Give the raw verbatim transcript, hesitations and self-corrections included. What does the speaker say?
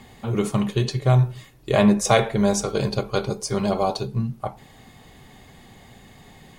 wurde von Kritikern, die eine zeitgemäßere Interpretation erwarteten, abgelehnt.